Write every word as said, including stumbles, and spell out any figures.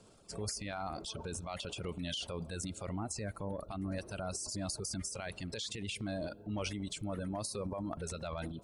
Dyskusja, żeby zwalczać również tą dezinformację, jaką panuje teraz w związku z tym strajkiem. Też chcieliśmy umożliwić młodym osobom, by zadawali